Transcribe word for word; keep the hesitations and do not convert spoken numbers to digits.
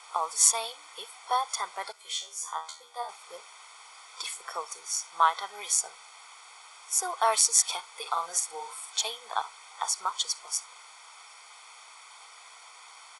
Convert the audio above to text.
All the same, if bad-tempered officials had been dealt with, difficulties might have arisen. So Ursus kept the honest wolf chained up as much as possible.